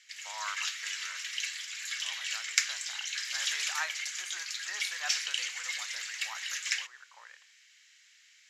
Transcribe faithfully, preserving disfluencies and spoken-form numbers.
Far my favorite. Oh my god, it's fantastic. I mean, I this is this and episode eight were the ones I rewatched right before we recorded.